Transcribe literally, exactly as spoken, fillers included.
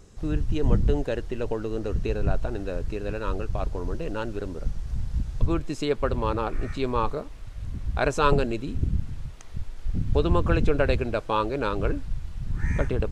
அபிவிருத்தியை மட்டும் கருத்தில் கொள்ளுகின்ற ஒரு தேர்தலாக தான் இந்த தேர்தலை நாங்கள் பார்க்கணும் என்று நான் விரும்புகிறேன். அபிவிருத்தி செய்யப்படுமானால் நிச்சயமாக அரசாங்க நிதி பொதுமக்களை சென்றடைகின்ற பாங்கை நாங்கள் கட்டிட